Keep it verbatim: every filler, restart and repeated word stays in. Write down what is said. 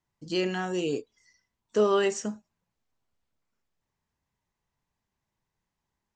llena de todo eso.